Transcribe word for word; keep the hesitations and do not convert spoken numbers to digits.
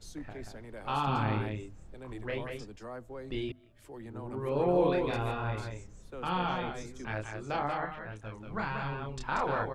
Suitcase I need a house eyes. And I need a car for the driveway. Big before you know what I'm rolling eyes. So eyes as, as large as the round tower.